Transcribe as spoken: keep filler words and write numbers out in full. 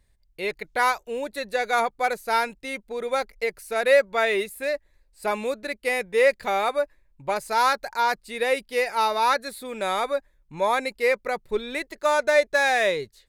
एकटा ऊँच जगह पर शांतिपूर्वक एकसरे बैसि समुद्रकेँ देखब, बसात आ चिड़ै के आवाज सुनब मनकेँ प्रफुल्लित कऽ दैत अछि।